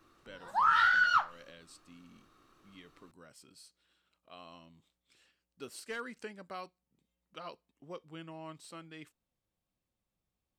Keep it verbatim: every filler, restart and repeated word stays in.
better from Kamara as the year progresses. Um, the scary thing about about what went on Sunday,